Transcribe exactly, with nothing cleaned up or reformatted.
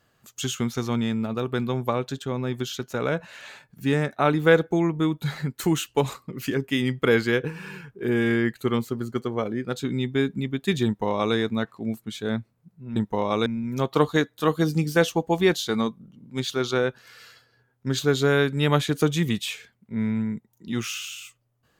w przyszłym sezonie nadal będą walczyć o najwyższe cele, wie, a Liverpool był t- tuż po wielkiej imprezie, yy, którą sobie zgotowali. Znaczy niby, niby tydzień po, ale jednak umówmy się, tydzień po, ale no trochę, trochę z nich zeszło powietrze. No, myślę, że myślę, że nie ma się co dziwić. Yy, już